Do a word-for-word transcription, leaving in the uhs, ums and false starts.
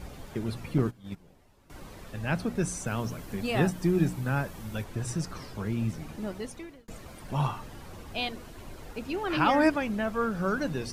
it was pure evil. And that's what this sounds like. Dude. Yeah. This dude is not, like, this is crazy. No, this dude is... Fuck. And if you want to How hear... have I never heard of this